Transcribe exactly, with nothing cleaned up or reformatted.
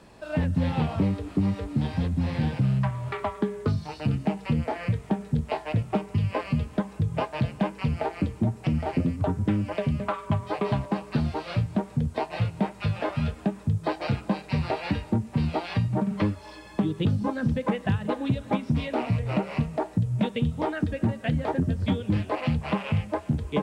Eu tenho na secretária muito eficiente, eu tenho na secretária sensacional.